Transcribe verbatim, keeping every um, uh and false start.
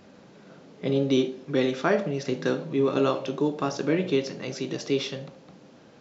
and indeed barely five minutes later we were allowed to go past the barricades and exit the station